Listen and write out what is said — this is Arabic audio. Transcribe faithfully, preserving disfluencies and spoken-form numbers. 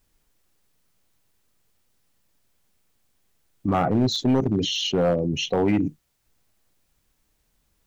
مع ان السومر مش مش طويل.